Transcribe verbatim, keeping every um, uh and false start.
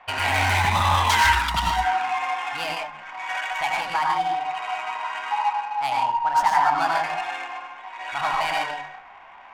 Yeah, Fat Kid Body. Hey, wanna shout out my mother, my whole family.